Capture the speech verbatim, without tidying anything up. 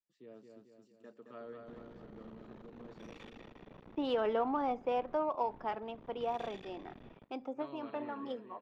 Si, has- si, si- si te ha tocado ver lomo de cerdo. Sí, o lomo de cerdo o carne fría rellena. Entonces No, siempre es lo carne, mismo.